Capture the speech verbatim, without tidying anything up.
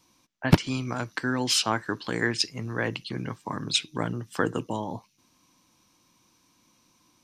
A team of girls soccer players in red uniforms run for the ball.